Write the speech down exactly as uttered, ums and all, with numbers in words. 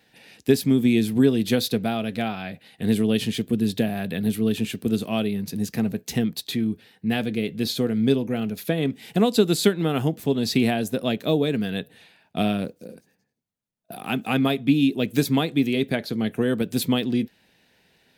This movie is really just about a guy and his relationship with his dad and his relationship with his audience and his kind of attempt to navigate this sort of middle ground of fame. And also the certain amount of hopefulness he has that like, oh, wait a minute, uh, I, I might be like, this might be the apex of my career, but this might lead.